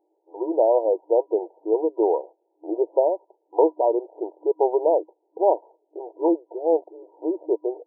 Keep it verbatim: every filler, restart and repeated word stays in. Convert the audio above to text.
Blue now has jumped and sealed the door. Need it fast? Most items can ship overnight. Plus, enjoy guaranteed free shipping